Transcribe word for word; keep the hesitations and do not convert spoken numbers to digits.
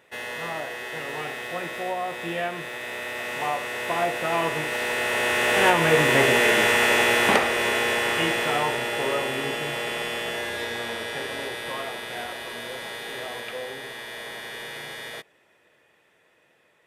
Alright, we're going to run twenty-four R P M, about five thousand, now maybe, maybe, maybe eight thousand per revolution. And we'll take a little trial pass on this, see how it goes.